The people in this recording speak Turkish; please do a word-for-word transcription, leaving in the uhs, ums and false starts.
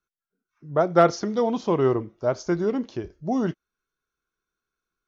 Ben dersimde onu soruyorum. Derste diyorum ki bu